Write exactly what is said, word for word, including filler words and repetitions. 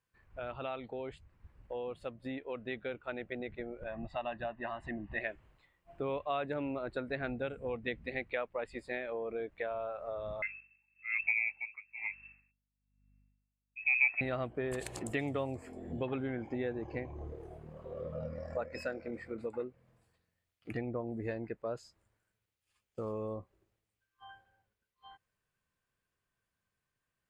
हलाल गोश्त और सब्ज़ी और दीगर खाने पीने के मसाला जात यहाँ से मिलते हैं। तो आज हम चलते हैं अंदर और देखते हैं क्या प्राइसेस हैं और क्या यहाँ पे डिंग डोंग बबल भी मिलती है। देखें, पाकिस्तान की मशहूर बबल डिंग डोंग भी है इनके पास। तो